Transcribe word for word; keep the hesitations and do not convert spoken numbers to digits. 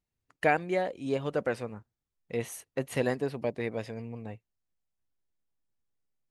cambia y es otra persona. Es excelente su participación en Moon Knight.